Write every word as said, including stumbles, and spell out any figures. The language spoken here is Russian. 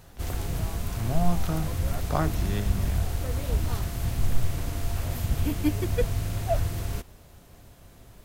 Мото падение.